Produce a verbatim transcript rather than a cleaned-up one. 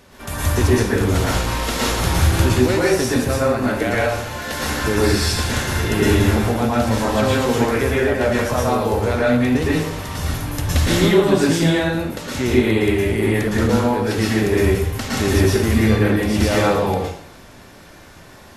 ese celular. Después se empezaron a llegar pues, eh, un poco más de información sobre qué era que había pasado realmente. Y otros decían que el primero de septiembre había iniciado